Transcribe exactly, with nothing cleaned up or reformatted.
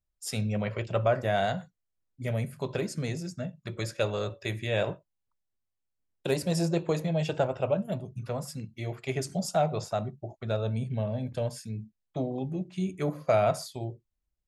Sim, minha mãe foi trabalhar. Minha mãe ficou três meses, né? Depois que ela teve ela. Três meses depois, minha mãe já estava trabalhando. Então, assim, eu fiquei responsável, sabe, por cuidar da minha irmã. Então, assim, tudo que eu faço.